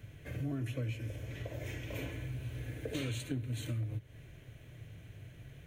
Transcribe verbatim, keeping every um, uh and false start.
More inflation. What a stupid son of a...